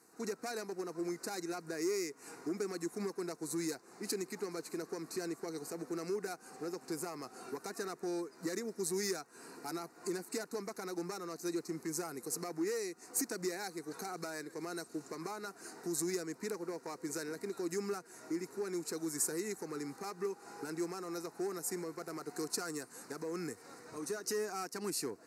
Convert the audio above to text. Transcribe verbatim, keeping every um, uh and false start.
kuja pale ambapo unapomhitaji labda yeye umpe majukumu ya kwenda kuzuia. Hicho ni kitu ambacho kinakuwa mtihani kwake, kwa sababu kuna muda unaweza kutazama wakati anapojaribu kuzuia ana, inafikia hatua mpaka anagombana na wachezaji wa timu pinzani, kwa sababu yeye si tabia yake kukaba, yani kwa maana kupambana kuzuia mipira kutoka kwa wapinzani. Lakini kwa ujumla ilikuwa ni uchaguzi sahihi kwa mwalimu Pablo, na ndio maana unaweza kuona Simba wamepata matokeo chanya ya bao nne. Uchache uh, cha mwisho